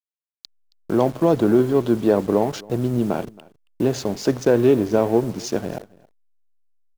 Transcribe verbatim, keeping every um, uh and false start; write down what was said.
L'emploi de levure de bière blanche est minimal, laissant s'exhaler les arômes des céréales.